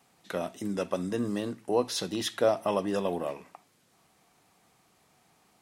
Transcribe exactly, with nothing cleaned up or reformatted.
independentment o accedisca a la vida laboral.